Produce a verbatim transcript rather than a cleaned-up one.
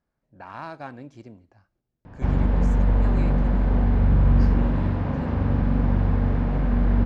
나아가는 길입니다. 그 길은 생명의 길, 구원의 길.